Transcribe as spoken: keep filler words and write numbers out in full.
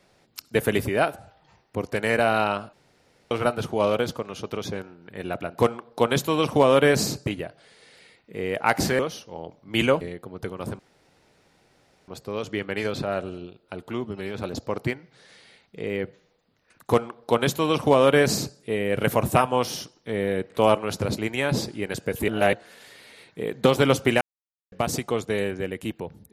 de felicidad por tener a dos grandes jugadores con nosotros en, en la planta. Con, con estos dos jugadores, pilla. Eh, Axel o Milo, eh, como te conocemos todos, bienvenidos al, al club, bienvenidos al Sporting. Eh, con, con estos dos jugadores eh, reforzamos eh, todas nuestras líneas y en especial la, eh, dos de los pilares básicos de, del equipo.